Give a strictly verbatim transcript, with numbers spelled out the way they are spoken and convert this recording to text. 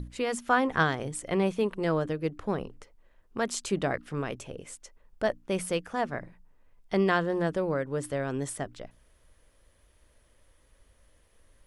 She has fine eyes, and I think no other good point. Much too dark for my taste, but they say clever, and not another word was there on the subject.